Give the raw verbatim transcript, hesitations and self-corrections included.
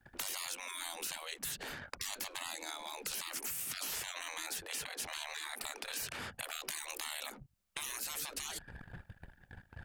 Dat is mooi om zoiets uit te brengen, want er zijn veel meer mensen die zoiets meemaken. Dus ik wil het gaan delen. Anders heeft het